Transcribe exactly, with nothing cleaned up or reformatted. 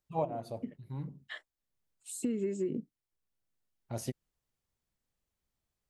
Bueno, eso. Ujú. Sí, sí, sí. Así.